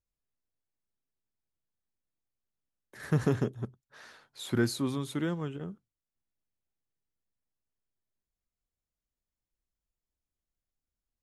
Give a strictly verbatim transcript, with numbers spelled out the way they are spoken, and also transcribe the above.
Süresi uzun sürüyor mu hocam?